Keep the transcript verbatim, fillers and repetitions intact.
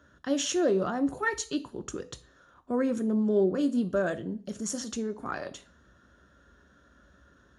I assure you I am quite equal to it, or even a more weighty burden, if necessity required."